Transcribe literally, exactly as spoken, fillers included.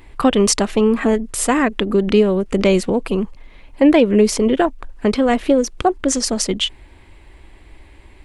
Cotton stuffing had sagged a good deal with the day's walking, and they've loosened it up until I feel as plump as a sausage.